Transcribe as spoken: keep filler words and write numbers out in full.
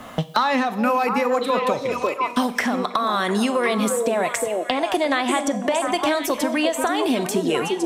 I have no idea what you're talking about. Oh, come on. You were in hysterics. Anakin and I had to beg the council to reassign him to you.